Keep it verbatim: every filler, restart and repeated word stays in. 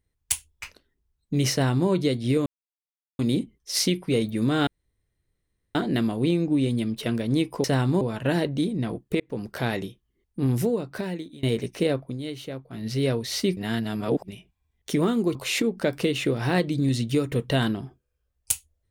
Ni saa moja jioni siku ya Ijumaa na mawingu yenye mchanganyiko saa moja wa radi na upepo mkali. Mvua kali inaelekea kunyesha kuanzia usiku na na maune. Kiwango kushuka kesho hadi nyuzi joto tano.